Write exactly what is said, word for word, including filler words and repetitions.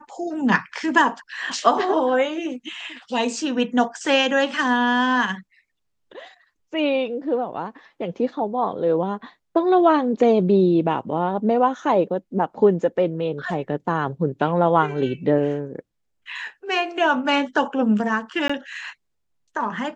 พุ่งอ่ะคือแบบโอ้ยไว้ชีวิตนกเซด้วยค่ะจริงคือแบบว่าอย่างที่เขาบอกเลยว่าต้องระวัง เจ บี แบบว่าไม่ว่าใครก็แบบคุณจะเป็นเมนใครก็ตามคุณต้องระวังลีดเดอร์เมนเดอเมนตกหลุมรักคือต่อให้